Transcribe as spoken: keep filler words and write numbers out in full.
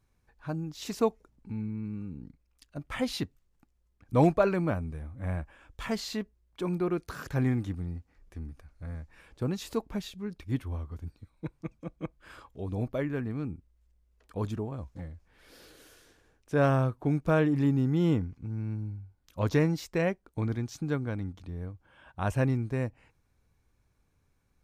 한 시속 음, 한 팔십 너무 빠르면 안 돼요. 예, 팔십 정도로 탁 달리는 기분이 듭니다. 예, 저는 시속 팔십을 되게 좋아하거든요. 어, 너무 빨리 달리면 어지러워요. 예. 자, 공팔일이 님이 음, 어젠 시댁, 오늘은 친정 가는 길이에요. 아산인데